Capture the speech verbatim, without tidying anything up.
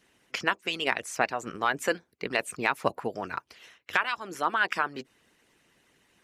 Knapp weniger als zweitausendneunzehn, dem letzten Jahr vor Corona. Gerade auch im Sommer kamen die